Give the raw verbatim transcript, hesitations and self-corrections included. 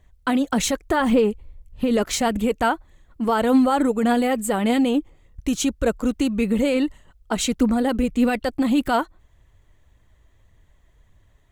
आणि अशक्त आहे हे लक्षात घेता, वारंवार रुग्णालयात जाण्याने तिची प्रकृती बिघडेल अशी तुम्हाला भीती वाटत नाही का?